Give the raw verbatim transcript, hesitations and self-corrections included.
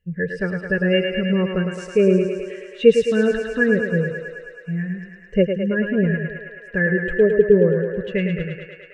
Seeing herself that I had come off unscathed, she smiled quietly, and, taking my hand, started toward the door of the chamber.